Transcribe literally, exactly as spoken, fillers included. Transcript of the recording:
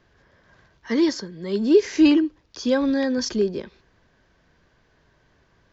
алиса найди фильм темное наследие